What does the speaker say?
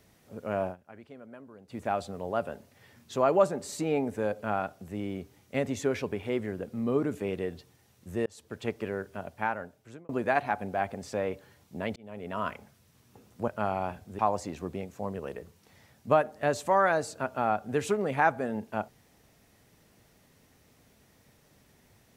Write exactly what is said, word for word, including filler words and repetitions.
uh, I became a member in two thousand eleven. So I wasn't seeing the, uh, the antisocial behavior that motivated this particular uh, pattern. Presumably that happened back in, say, nineteen ninety-nine, when uh, the policies were being formulated. But as far as, uh, uh, there certainly have been uh,